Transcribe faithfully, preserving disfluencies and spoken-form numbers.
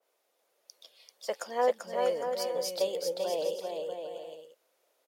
The cloud moves in a stately way.